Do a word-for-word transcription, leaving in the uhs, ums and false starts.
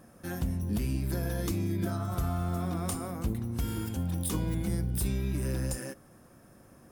Livet i lag, det tunge tider.